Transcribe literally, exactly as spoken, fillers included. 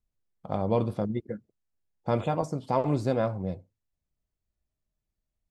آه برضه في امريكا. فمش عارف اصلا انتوا بتتعاملوا ازاي معاهم يعني.